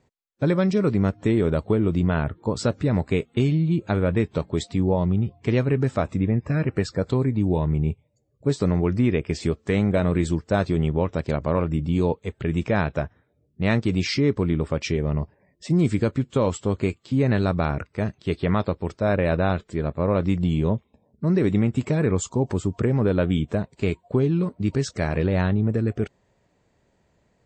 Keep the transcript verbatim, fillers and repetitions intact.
Dall'Evangelo di Matteo e da quello di Marco sappiamo che egli aveva detto a questi uomini che li avrebbe fatti diventare pescatori di uomini. Questo non vuol dire che si ottengano risultati ogni volta che la parola di Dio è predicata. Neanche i discepoli lo facevano. Significa piuttosto che chi è nella barca, chi è chiamato a portare ad altri la parola di Dio, non deve dimenticare lo scopo supremo della vita, che è quello di pescare le anime delle persone.